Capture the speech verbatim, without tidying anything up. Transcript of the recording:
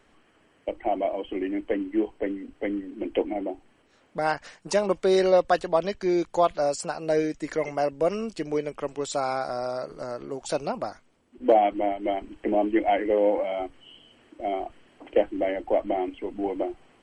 គាត់ថាបើអូស្ត្រាលីនឹងពេញយុះពេញពេញបន្ទុកហើយបងបាទអញ្ចឹងនៅពេលបច្ចុប្បន្ននេះគឺគាត់ស្នាក់នៅទីក្រុង Melbourne ជាមួយនឹងក្រុមគ្រួសារលោកសិនណាបាទបាទបាទបាទជំនុំយើងអាចរកអឺផ្ទះសម្បែងគាត់បានស្រួលបួលបាទ